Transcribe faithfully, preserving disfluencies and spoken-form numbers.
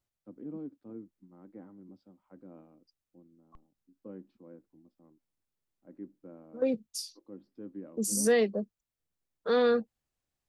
طب ايه رأيك طيب ما اجي اعمل مثلا حاجة تكون آه، دايت شوية، تكون مثلا اجيب آه، ويت؟ سكر ستيفيا او كده. ازاي ده؟ امم